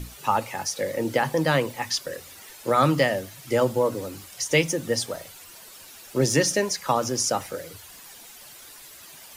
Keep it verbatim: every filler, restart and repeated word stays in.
podcaster and death and dying expert, Ramdev Dale Borglum, states it this way: resistance causes suffering.